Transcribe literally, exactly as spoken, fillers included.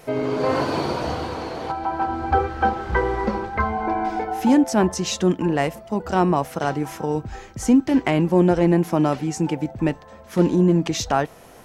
vierundzwanzig Stunden Live-Programm auf Radio Froh sind den Einwohnerinnen von Auwiesen gewidmet, von ihnen gestaltet